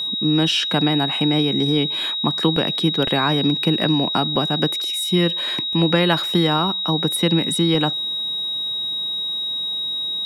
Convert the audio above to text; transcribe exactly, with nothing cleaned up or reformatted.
مش كمان الحماية اللي هي مطلوبة أكيد والرعاية من كل أم وأب، وقتها بتصير مبالغ فيها أو بتصير مأزية